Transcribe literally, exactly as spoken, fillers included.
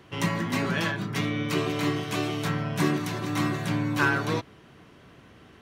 for you and me. I wrote